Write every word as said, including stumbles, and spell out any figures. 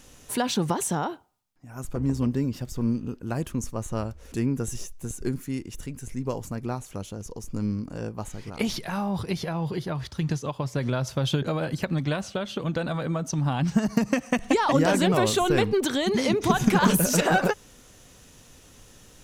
Flasche Wasser? Ja, ist bei mir so ein Ding. Ich habe so ein Leitungswasser-Ding, dass ich das irgendwie, ich trinke das lieber aus einer Glasflasche als aus einem äh, Wasserglas. Ich auch, ich auch, ich auch. Ich trinke das auch aus der Glasflasche. Aber ich habe eine Glasflasche und dann aber immer zum Hahn. Ja, und ja, da sind genau, wir schon same. mittendrin im Podcast.